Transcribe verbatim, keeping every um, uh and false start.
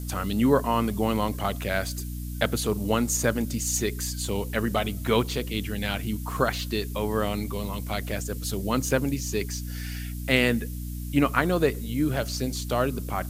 time, and you were on the Going Long podcast, episode one seventy-six. So everybody go check Adrian out. He crushed it over on Going Long podcast, episode one seventy-six. And, you know, I know that you have since started the podcast